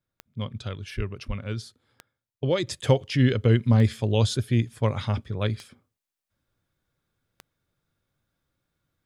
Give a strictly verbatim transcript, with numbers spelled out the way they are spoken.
Not entirely sure which one it is. I wanted to talk to you about my philosophy for a happy life.